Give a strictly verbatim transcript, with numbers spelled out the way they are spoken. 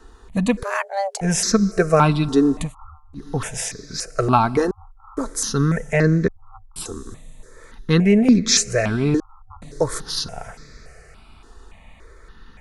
The department is subdivided into offices, Alagan, Flotsam, and Flotsam, and in each there is an officer.